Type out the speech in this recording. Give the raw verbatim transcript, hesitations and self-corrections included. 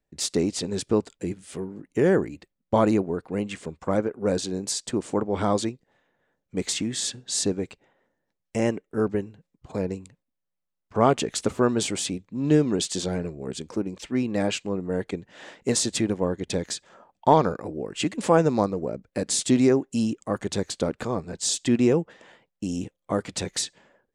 states, and has built a varied body of work ranging from private residence to affordable housing, mixed use, civic, and urban planning projects. The firm has received numerous design awards, including three National and American Institute of Architects Honor Awards. You can find them on the web at studio e architects dot com. That's studio e architects